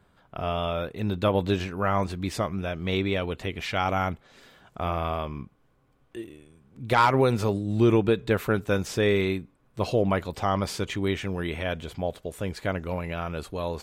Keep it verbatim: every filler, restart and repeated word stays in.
uh, in the double-digit rounds would be something that maybe I would take a shot on. Um, Godwin's a little bit different than, say, the whole Michael Thomas situation where you had just multiple things kind of going on, as well as